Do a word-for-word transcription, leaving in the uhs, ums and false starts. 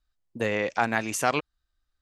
de analizarlo